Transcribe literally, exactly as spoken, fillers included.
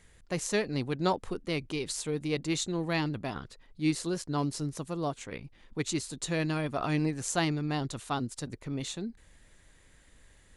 They certainly would not put their gifts through the additional roundabout, useless nonsense of a lottery, which is to turn over only the same amount of funds to the Commission.